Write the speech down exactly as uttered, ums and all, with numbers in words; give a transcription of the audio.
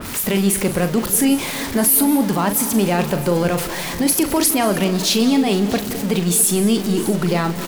австралийской продукции на сумму двадцать миллиардов долларов, но с тех пор снял ограничения на импорт древесины и угля.